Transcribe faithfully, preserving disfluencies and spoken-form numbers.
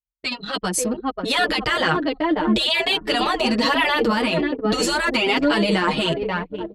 तेव्हापासून या गटाला डीएनए क्रमनिर्धारणाद्वारे दुजोरा देण्यात आलेला आहे।